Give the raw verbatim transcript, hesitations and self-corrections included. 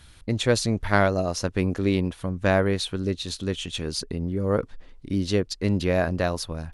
Interesting parallels have been gleaned from various religious literatures in Europe, Egypt, India, and elsewhere.